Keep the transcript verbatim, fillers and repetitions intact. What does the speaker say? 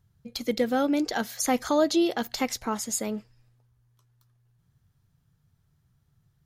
to the development of psychology of text processing.